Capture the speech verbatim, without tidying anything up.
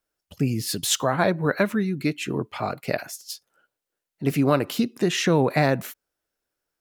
Please subscribe wherever you get your podcasts. And if you want to keep this show ad